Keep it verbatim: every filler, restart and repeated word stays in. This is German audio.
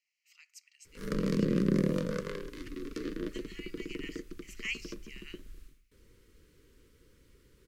fragt's mir das nicht. Und dann habe ich mir gedacht, es reicht ja.